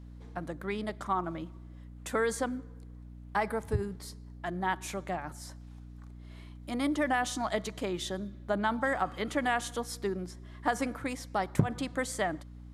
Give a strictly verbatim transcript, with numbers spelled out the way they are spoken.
and the green economy, tourism, agri-foods, and natural gas. In international education, the number of international students has increased by twenty percent